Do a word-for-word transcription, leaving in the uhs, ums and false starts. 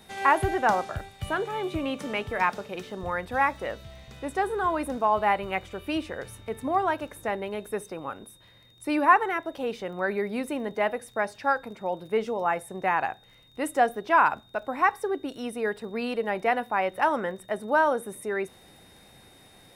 As a developer, sometimes you need to make your application more interactive. This doesn't always involve adding extra features. It's more like extending existing ones. So you have an application where you're using the DevExpress chart control to visualize some data. This does the job, but perhaps it would be easier to read and identify its elements as well as the series